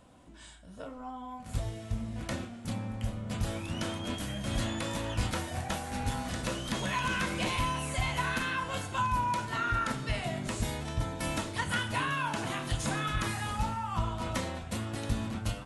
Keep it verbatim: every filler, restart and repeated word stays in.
the wrong thing. Well, I guess that I was born like this, 'cause I don't have to try at all.